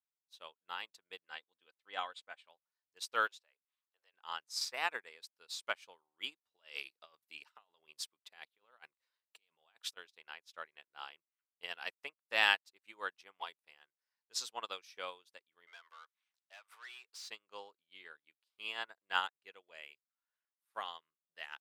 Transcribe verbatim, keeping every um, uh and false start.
So nine to midnight, we'll do a three-hour special this Thursday. And then on Saturday is the special replay of the Halloween Spooktacular on K M O X Thursday night starting at nine. And I think that if you are a Jim White fan, this is one of those shows that you remember every single year. You cannot get away from that